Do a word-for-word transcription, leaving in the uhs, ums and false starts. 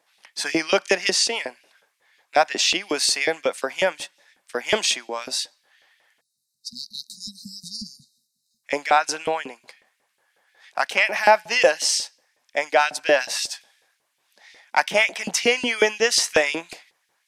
So he looked at his sin. Not that she was sin, but for him, for him she was. And God's anointing. I can't have this and God's best. I can't continue in this thing